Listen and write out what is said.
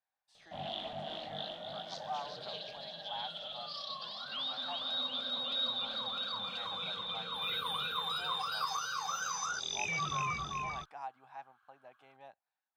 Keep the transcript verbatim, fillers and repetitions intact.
Street for two hours of playing Last of Us first game. I haven't actually played it before, and a buddy of mine played it before, so all my friends were like, oh my god, you haven't played that game yet?